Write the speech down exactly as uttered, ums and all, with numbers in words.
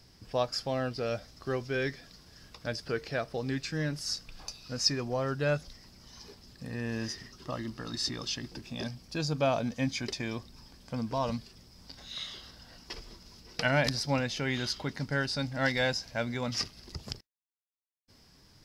Fox Farms uh, Grow Big. I just put a cap full of nutrients. Let's see, the water depth is, probably can barely see, I'll shake the can, just about an inch or two from the bottom. Alright, I just wanted to show you this quick comparison. Alright guys, have a good one.